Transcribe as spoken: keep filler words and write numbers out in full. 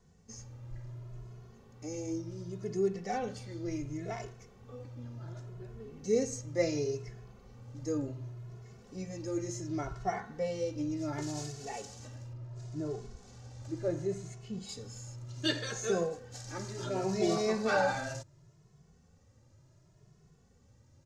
And you, you could do it the Dollar Tree way if you like. This bag, though, even though this is my prop bag, and you know I normally like, no, because this is Keisha's. So I'm just gonna hand her.